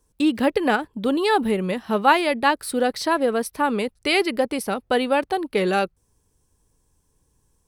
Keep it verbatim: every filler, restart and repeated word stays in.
ई घटना दुनिया भरिमे हवाई अड्डाक सुरक्षा व्यवस्थामे तेज गतिसँ परिवर्तन कयलक।